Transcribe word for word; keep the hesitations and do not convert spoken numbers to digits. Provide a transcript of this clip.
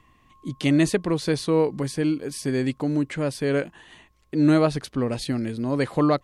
y que en ese proceso pues él se dedicó mucho a hacer nuevas exploraciones, ¿no? Dejó lo,